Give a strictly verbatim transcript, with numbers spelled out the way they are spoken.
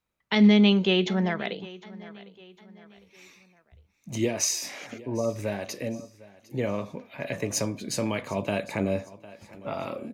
and then engage when they're ready. Yes, love that. And you know, I I think some some might call that kind of um,